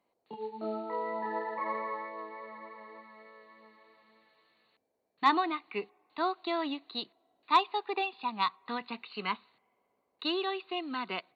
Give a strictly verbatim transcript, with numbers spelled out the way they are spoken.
まもなく東京行き快速電車が到着します。黄色い線まで